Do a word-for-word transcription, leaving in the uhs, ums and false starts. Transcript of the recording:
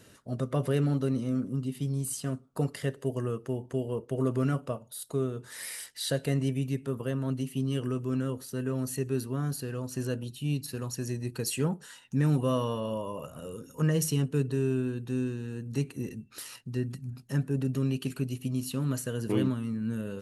On peut pas vraiment donner une, une définition concrète pour le, pour, pour, pour le bonheur parce que chaque individu peut vraiment définir le bonheur selon ses besoins, selon ses habitudes, selon ses éducations. Mais on va, euh, on a essayé un peu de, de, de, de- de- un peu de donner quelques définitions, mais ça reste Oui. vraiment une,